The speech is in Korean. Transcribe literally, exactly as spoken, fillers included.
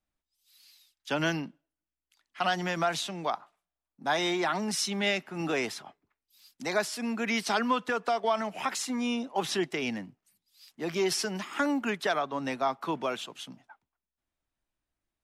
저는 하나님의 말씀과 나의 양심에 근거해서 내가 쓴 글이 잘못되었다고 하는 확신이 없을 때에는 여기에 쓴 한 글자라도 내가 거부할 수 없습니다.